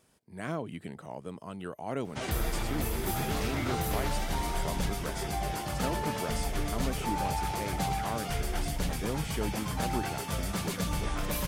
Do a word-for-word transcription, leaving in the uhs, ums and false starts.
Now you can call them on your auto insurance, too. You can name your price from Progressive. Tell Progressive how much you want to pay for car insurance, and they'll show you coverage options with